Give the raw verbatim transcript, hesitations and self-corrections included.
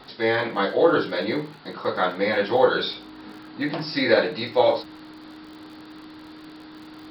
expand my orders menu and click on manage orders, you can see that it defaults